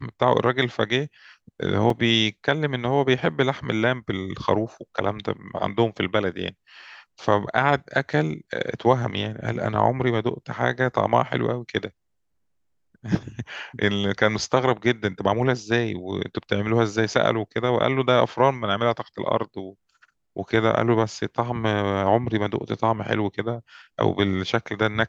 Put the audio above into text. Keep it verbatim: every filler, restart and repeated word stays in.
بتاعه الراجل فجاه. هو بيتكلم ان هو بيحب لحم اللام بالخروف والكلام ده عندهم في البلد يعني. فقعد اكل، اتوهم يعني، قال انا عمري ما دقت حاجه طعمها حلو قوي كده. اللي كان مستغرب جدا، انت معموله ازاي وانتوا بتعملوها ازاي؟ ساله كده وقال له ده افران بنعملها تحت الارض و... وكده. قال له بس طعم، عمري ما دقت طعم حلو كده او بالشكل ده.